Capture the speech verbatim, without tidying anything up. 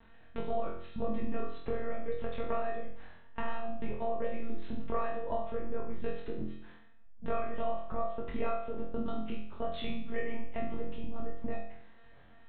The lords, wanting no spur under such a rider, and the already loosened bridle offering no resistance, darted off across the piazza with the monkey clutching, grinning, and blinking on its neck.